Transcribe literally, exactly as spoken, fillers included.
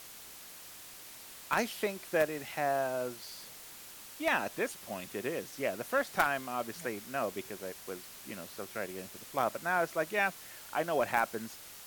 I think that it has, yeah, at this point it is. Yeah, the first time, obviously, no, because I was, you know, still trying to get into the plot. But now it's like, yeah, I know what happens.